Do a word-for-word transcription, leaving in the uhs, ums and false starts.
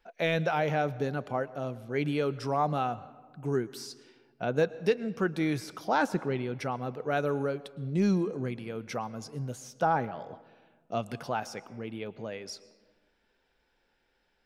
And I have been a part of radio drama groups uh, that didn't produce classic radio drama, but rather wrote new radio dramas in the style of the classic radio plays.